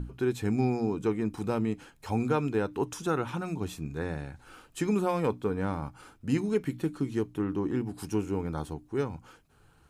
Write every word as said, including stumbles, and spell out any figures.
기업들의 재무적인 부담이 경감돼야 또 투자를 하는 것인데 지금 상황이 어떠냐. 미국의 빅테크 기업들도 일부 구조조정에 나섰고요.